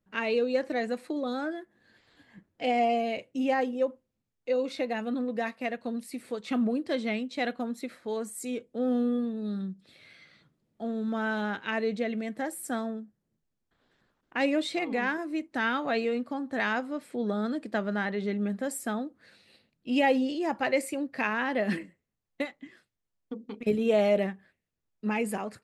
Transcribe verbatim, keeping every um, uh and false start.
Aí eu ia atrás da fulana, é, e aí eu, eu chegava num lugar que era como se fosse, tinha muita gente, era como se fosse um, uma área de alimentação. Aí eu Hum. chegava e tal, aí eu encontrava fulana que estava na área de alimentação, e aí aparecia um cara, ele era mais alto